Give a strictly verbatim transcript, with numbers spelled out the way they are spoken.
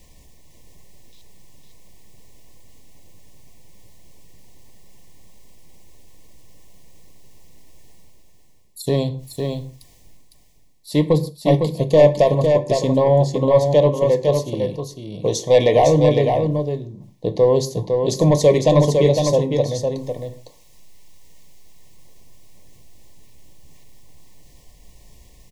Sí, sí. Sí, pues sí, hay, pues, que, hay que adaptarnos, hay que porque si no, si no vamos a quedar obsoletos, obsoletos y, y pues relegados, ¿no? Relegados, ¿no? Del, de todo esto. De todo es como si ahorita no supieras usar, usar internet. Usar internet.